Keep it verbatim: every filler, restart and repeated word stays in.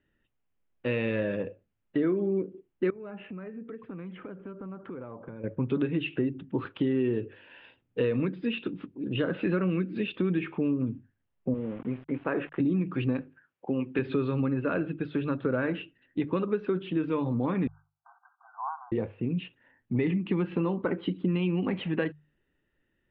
É, eu, eu acho mais impressionante o atleta natural, cara, com todo respeito, porque é, muitos estu- já fizeram muitos estudos com, com ensaios clínicos, né, com pessoas hormonizadas e pessoas naturais, e quando você utiliza hormônio e afins, mesmo que você não pratique nenhuma atividade